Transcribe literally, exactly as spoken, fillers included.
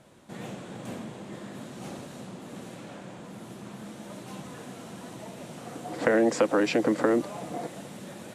Fairing separation confirmed.